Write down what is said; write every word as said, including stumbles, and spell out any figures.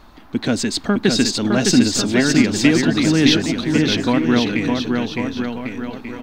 because its purpose is to lessen the severity of vehicle collision with the guardrail edge.